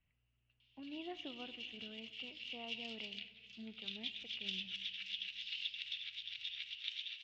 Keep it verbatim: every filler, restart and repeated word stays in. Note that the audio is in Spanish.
Unido a su borde suroeste se halla Urey, mucho más pequeño.